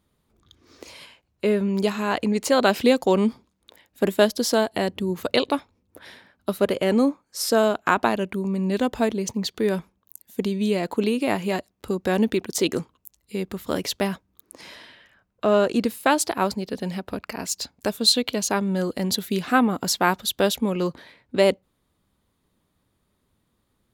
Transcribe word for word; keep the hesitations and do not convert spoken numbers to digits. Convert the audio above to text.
Øhm, jeg har inviteret dig af flere grunde. For det første så er du forælder, og for det andet så arbejder du med netop højtlæsningsbøger, fordi vi er kollegaer her på Børnebiblioteket øh, på Frederiksberg. Og i det første afsnit af den her podcast, der forsøgte jeg sammen med Anne-Sophie Hammer at svare på spørgsmålet, hvad